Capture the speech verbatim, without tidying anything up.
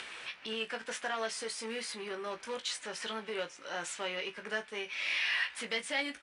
И как-то старалась все семью, семью, но творчество все равно берет свое. И когда ты тебя тянет